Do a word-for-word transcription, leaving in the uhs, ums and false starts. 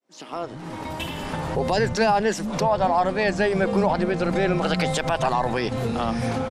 حاضر. وبعدين تلاقي ناس بتقعد على العربيه زي ما يكونوا قاعدين بيضربوا المخزن كشافات على العربيه. اه